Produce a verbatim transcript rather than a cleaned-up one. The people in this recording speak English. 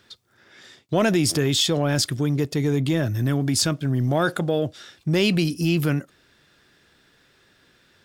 One of these days, she'll ask if we can get together again, and it will be something remarkable, maybe even